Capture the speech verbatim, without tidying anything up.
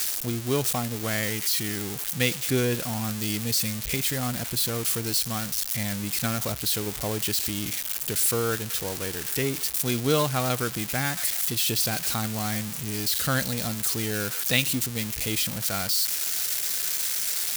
we will find a way to make good on the missing Patreon episode for this month, and the canonical episode will probably just be deferred until a later date. We will, however, be back. It's just that timeline is currently unclear. Thank you for being patient with us.